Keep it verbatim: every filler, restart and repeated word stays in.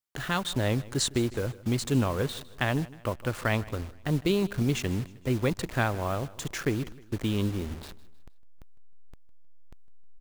The House named the Speaker, Mister Norris, and Doctor Franklin, and being commissioned, they went to Carlisle to treat with the Indians.